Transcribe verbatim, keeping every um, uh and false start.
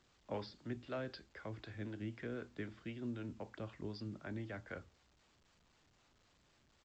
Aus Mitleid kaufte Henrike dem frierenden Obdachlosen eine Jacke.